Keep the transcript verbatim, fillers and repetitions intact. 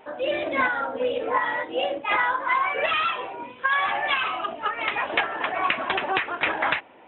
You know we love you so. Hooray! Hooray!